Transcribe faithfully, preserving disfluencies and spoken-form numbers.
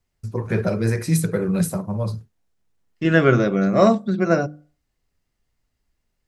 porque tal vez existe, pero no es tan famosa. Sí, no es verdad, es verdad. No, es verdad.